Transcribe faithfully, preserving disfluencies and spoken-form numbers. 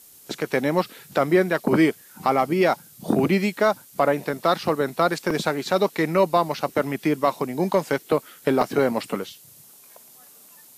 es que tenemos también de acudir a la vía jurídica para intentar solventar este desaguisado que no vamos a permitir bajo ningún concepto en la ciudad de Móstoles.